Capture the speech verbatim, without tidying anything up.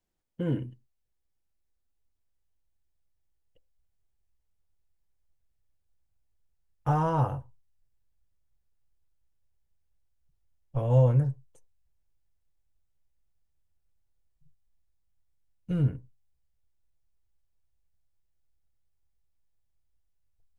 嗯，啊，哦，那嗯